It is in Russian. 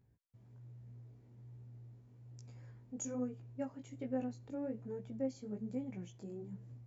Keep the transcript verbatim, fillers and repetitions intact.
джой я хочу тебя расстроить но у тебя сегодня день рождения